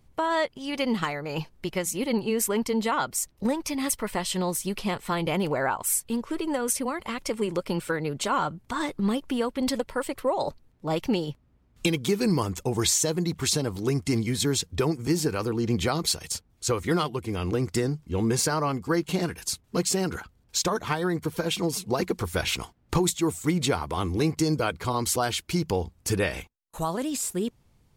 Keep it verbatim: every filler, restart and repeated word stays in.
But you didn't hire me because you didn't use LinkedIn Jobs. LinkedIn has professionals you can't find anywhere else, including those who aren't actively looking for a new job, but might be open to the perfect role, like me. In a given month, over seventy percent of LinkedIn users don't visit other leading job sites. So if you're not looking on LinkedIn, you'll miss out on great candidates, like Sandra. Start hiring professionals like a professional. Post your free job on linkedin dot com slash people today. Quality sleep